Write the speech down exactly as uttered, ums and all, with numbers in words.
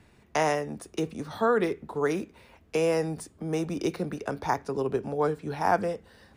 And if you've heard it, great. And maybe it can be unpacked a little bit more. If you haven't,